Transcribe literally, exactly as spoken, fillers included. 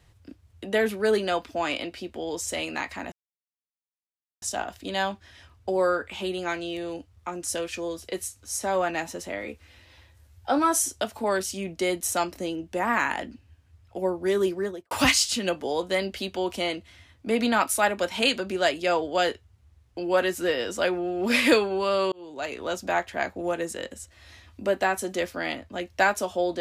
there's really no point in people saying that kind of stuff, you know, or hating on you on socials. It's so unnecessary. Unless, of course, you did something bad or really, really questionable, then people can maybe not slide up with hate, but be like, yo, what, what is this? Like, whoa, like, let's backtrack. What is this? But that's a different, like, that's a whole different